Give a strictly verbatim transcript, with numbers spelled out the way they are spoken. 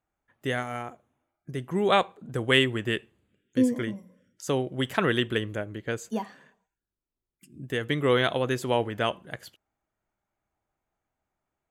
they are they grew up the way we did, basically. Mm. So we can't really blame them because yeah. they have been growing up all this while without exp-